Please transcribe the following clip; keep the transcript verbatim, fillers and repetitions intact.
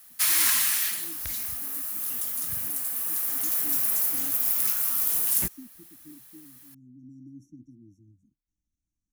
Something is over.